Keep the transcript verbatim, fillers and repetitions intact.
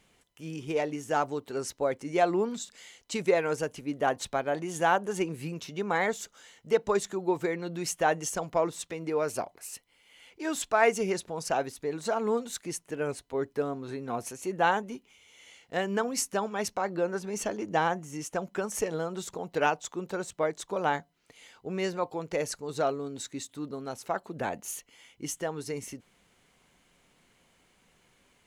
que realizava o transporte de alunos, tiveram as atividades paralisadas em vinte de março, depois que o governo do estado de São Paulo suspendeu as aulas. E os pais e responsáveis pelos alunos que transportamos em nossa cidade não estão mais pagando as mensalidades, estão cancelando os contratos com o transporte escolar. O mesmo acontece com os alunos que estudam nas faculdades. Estamos em situação